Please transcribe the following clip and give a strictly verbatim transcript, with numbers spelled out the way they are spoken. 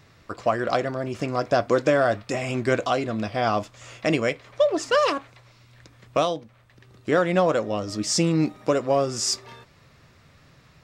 required item or anything like that, but they're a dang good item to have. Anyway, what was that? Well, we already know what it was. We've seen what it was